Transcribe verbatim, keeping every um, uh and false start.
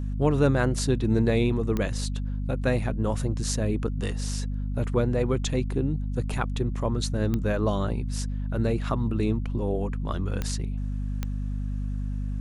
One of them answered in the name of the rest that they had nothing to say but this, that when they were taken, the captain promised them their lives, and they humbly implored my mercy.